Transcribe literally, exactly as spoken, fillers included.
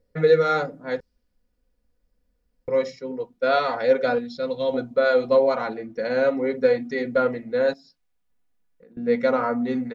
هيعمل ايه بقى؟ هيروح الشغل بتاع، هيرجع للسان غامض بقى، يدور على الانتقام ويبدأ ينتقم بقى من الناس اللي كانوا عاملين